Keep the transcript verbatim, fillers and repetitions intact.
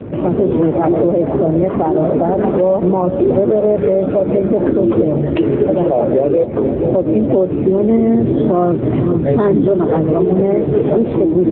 وقتی میخوام روی کنه فراتر با ماسکه بره به خاطر که خوشه. خب این پورسیون پنجم غذامونه گوشت گوشت